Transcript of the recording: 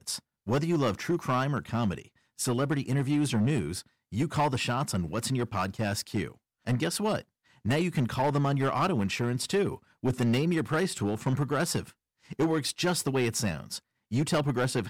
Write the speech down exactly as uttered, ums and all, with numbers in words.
Whether you love true crime or comedy, celebrity interviews or news, you call the shots on what's in your podcast queue. And guess what? Now you can call them on your auto insurance too with the Name Your Price tool from Progressive. It works just the way it sounds. You tell Progressive